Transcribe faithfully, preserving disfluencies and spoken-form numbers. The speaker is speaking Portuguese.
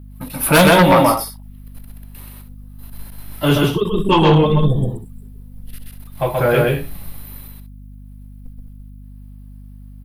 Frango ou massa? As duas estão boas. Ok.